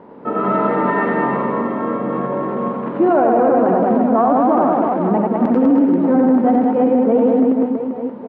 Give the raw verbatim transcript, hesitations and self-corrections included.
Sure, your question is all sorts. Mexican police, insurance investigators, agents.